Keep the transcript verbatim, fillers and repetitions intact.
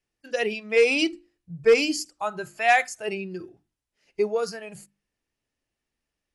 that he made based on the facts that he knew. It was an